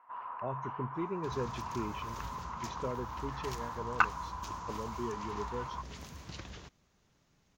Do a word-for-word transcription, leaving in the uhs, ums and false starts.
After completing his education, he started teaching economics at Columbia University.